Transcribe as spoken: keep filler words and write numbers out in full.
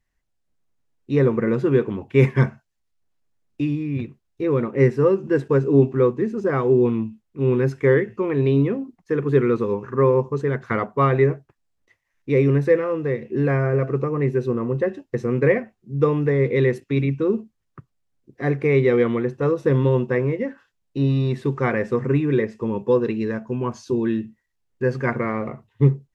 Y el hombre lo subió como quiera. Y, y bueno, eso después hubo un plot twist, o sea, hubo un, un scare con el niño, se le pusieron los ojos rojos y la cara pálida. Y hay una escena donde la, la protagonista es una muchacha, es Andrea, donde el espíritu al que ella había molestado se monta en ella y su cara es horrible, es como podrida, como azul, desgarrada.